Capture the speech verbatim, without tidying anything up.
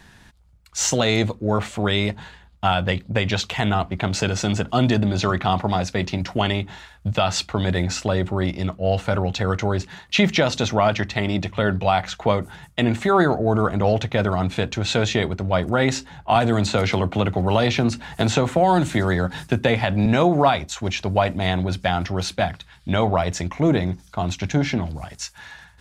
slave or free. Uh, they, they just cannot become citizens. It undid the Missouri Compromise of eighteen twenty, thus permitting slavery in all federal territories. Chief Justice Roger Taney declared blacks, quote, an inferior order and altogether unfit to associate with the white race, either in social or political relations, and so far inferior that they had no rights which the white man was bound to respect, no rights including constitutional rights.